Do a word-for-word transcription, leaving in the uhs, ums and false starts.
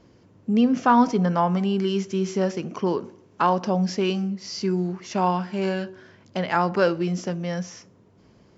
name found in the nominees' list this year include Eu Tong Sen Siew Shaw Her and Albert Winsemius